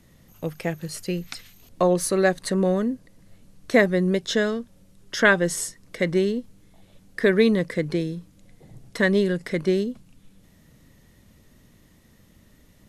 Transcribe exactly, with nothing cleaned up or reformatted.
of Cap Estate. Also left to mourn Kevin Mitchell, Travis Kadey, Karina Kadey, Tanil Kadey,